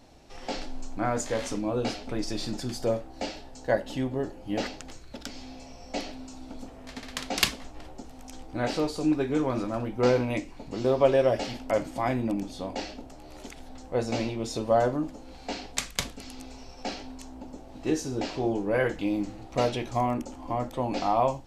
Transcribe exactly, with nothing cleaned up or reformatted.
Now it's got some other PlayStation two stuff. Got Q*bert, yep. And I saw some of the good ones and I'm regretting it. But little by little I keep I'm finding them. So Resident Evil Survivor. This is a cool rare game. Project Hawthorne Owl.